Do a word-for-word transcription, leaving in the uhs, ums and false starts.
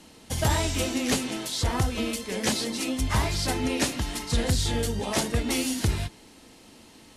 带给你笑意更深情，爱上你，这是我的命。